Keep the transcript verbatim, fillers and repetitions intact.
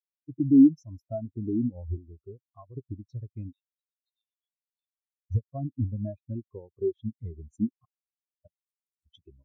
രാജ്യത്തിന്റെയും സംസ്ഥാനത്തിന്റെയും ഓഹരികൾക്ക് അവർ തിരിച്ചടയ്ക്കേണ്ട Japan international cooperation agency സൂക്ഷിക്കുന്നു.